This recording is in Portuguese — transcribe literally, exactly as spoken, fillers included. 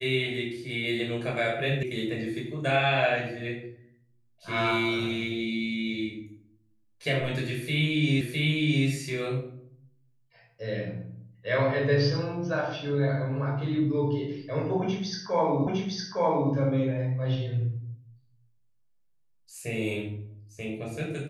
ele que ele nunca vai aprender, que ele tem dificuldade, Ah, que que é muito difícil. é. É, é- deve ser um desafio, né? É um, aquele bloqueio. É um pouco de psicólogo também, né? Imagino. Sim, sim, com certeza.